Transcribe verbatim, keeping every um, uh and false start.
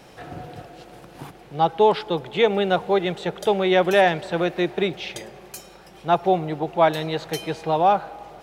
на то, что где мы находимся, кто мы являемся в этой притче. Напомню буквально в нескольких словах.